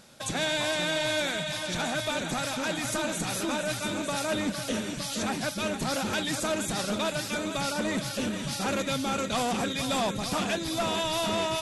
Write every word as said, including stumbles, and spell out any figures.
शहबर थर Ali sir server कंबर अली शहबर थर अली सर सरवर कंबर अली मर्द मर्द अल्लाह फतह अल्लाह